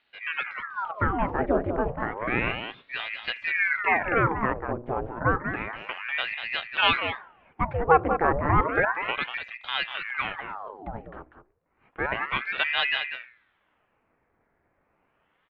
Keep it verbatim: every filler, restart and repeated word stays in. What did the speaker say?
ถือว่าเป็นการทำ